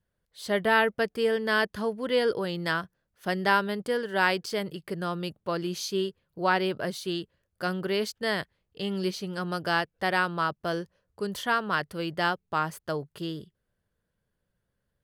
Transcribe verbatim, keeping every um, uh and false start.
ꯁꯔꯗꯥꯔ ꯄꯇꯦꯜꯅ ꯊꯧꯕꯨꯔꯦꯜ ꯑꯣꯏꯅ fundamental rights and economic policy ꯋꯥꯔꯦꯞ ꯑꯁꯤ ꯀꯪꯒ꯭ꯔꯦꯁꯅ ꯏꯪ ꯂꯤꯁꯤꯡ ꯑꯃꯒ ꯇꯔꯥꯃꯥꯄꯜ ꯀꯨꯟꯊ꯭ꯔꯥꯃꯥꯊꯣꯢꯗ ꯄꯥꯁ ꯇꯧꯈꯤ꯫